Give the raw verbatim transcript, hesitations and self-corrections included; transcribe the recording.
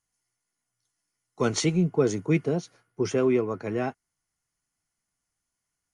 Quan siguin quasi cuites, poseu-hi el bacallà